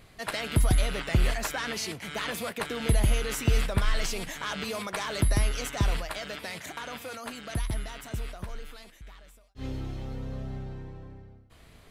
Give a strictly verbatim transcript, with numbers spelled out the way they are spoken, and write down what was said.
Thank you for everything, you're astonishing. God is working through me, the haters he is demolishing. I be on my godly thing, it's got over everything. I don't feel no heat, but I am baptized with the holy flame.